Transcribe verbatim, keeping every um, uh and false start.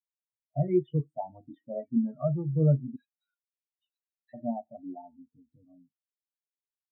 Elég sok számot ismerek innen azokból az időkből, ezáltal világítótorony.